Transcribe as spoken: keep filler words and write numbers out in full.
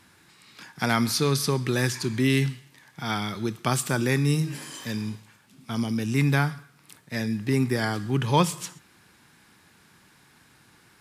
And I'm so, so blessed to be uh, with Pastor Lenny and Mama Melinda and being their good host.